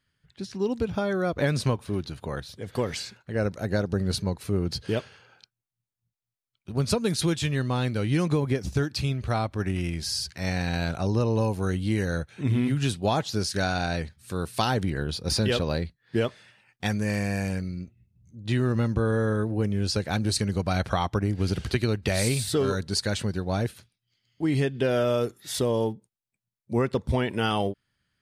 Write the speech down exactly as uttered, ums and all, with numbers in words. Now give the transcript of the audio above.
Just a little bit higher up. And smoked foods, of course. Of course. I got to I got to bring the smoked foods. Yep. When something's switching in your mind, though, you don't go get thirteen properties and a little over a year. Mm-hmm. You just watch this guy for five years, essentially. Yep. Yep. And then, do you remember when you're just like, I'm just going to go buy a property? Was it a particular day so, or a discussion with your wife? We had, uh, so we're at the point now,